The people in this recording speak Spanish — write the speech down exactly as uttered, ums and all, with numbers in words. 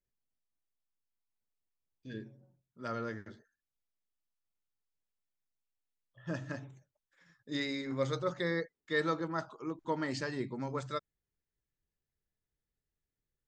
Sí, la verdad que sí. ¿Y vosotros qué, qué es lo que más co- coméis allí? ¿Cómo es vuestra?